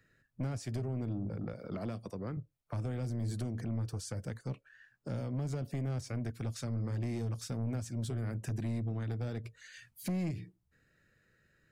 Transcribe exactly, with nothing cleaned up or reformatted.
ناس يديرون العلاقة طبعا، فهذول لازم يزيدون كل ما توسعت أكثر. ما زال في ناس عندك في الأقسام المالية والأقسام والناس المسؤولين عن التدريب وما إلى ذلك. فيه